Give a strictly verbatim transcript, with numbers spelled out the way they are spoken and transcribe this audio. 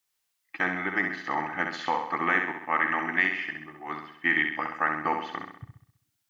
Ken Livingstone had sought the Labour Party nomination but was defeated by Frank Dobson.